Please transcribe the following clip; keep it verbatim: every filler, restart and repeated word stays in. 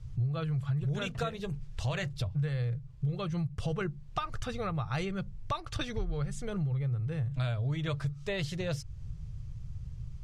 뭔가 좀 관객들한테 몰입감이 좀 덜했죠. 네, 뭔가 좀 버블 빵 터지거나 뭐 아이엠에프 빵 터지고 뭐 했으면 모르겠는데. 네, 오히려 그때 시대였.